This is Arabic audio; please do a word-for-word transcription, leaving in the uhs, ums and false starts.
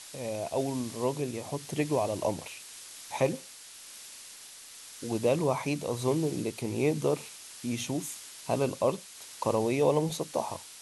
آه، اول راجل يحط رجله على القمر. حلو. وده الوحيد اظن اللي كان يقدر يشوف هل الارض كروية ولا مسطحة.